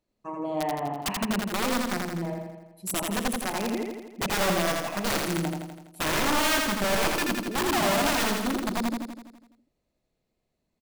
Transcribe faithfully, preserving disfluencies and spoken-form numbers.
على أحمد جوي كان في صحيفة السعادة. دي حاجة حاجة قديمة، فأنا كنت بقول لما وأنا على طول